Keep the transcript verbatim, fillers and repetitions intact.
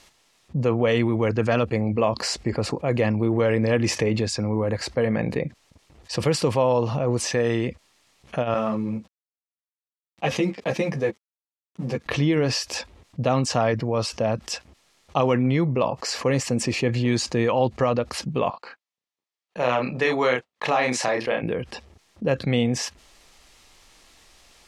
the way we were developing blocks, because again, we were in the early stages and we were experimenting. So first of all, I would say, um, I think I think the the clearest downside was that our new blocks, for instance, if you have used the all products block, um, they were client-side rendered. That means